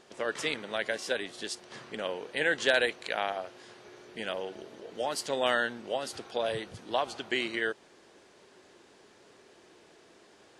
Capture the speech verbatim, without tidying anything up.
with our team. And like I said, he's just, you know, energetic, uh, you know, wants to learn, wants to play, loves to be here.